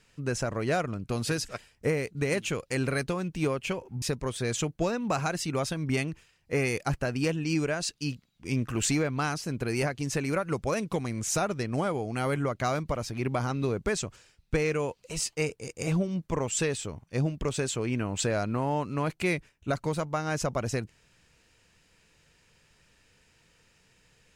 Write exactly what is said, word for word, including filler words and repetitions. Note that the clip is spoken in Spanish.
desarrollarlo. Entonces, eh, de hecho, el reto veintiocho, ese proceso, pueden bajar si lo hacen bien eh, hasta diez libras y inclusive más, entre diez a quince libras. Lo pueden comenzar de nuevo una vez lo acaben para seguir bajando de peso. Pero es, es, es un proceso, es un proceso, y no, o sea, no, no es que las cosas van a desaparecer.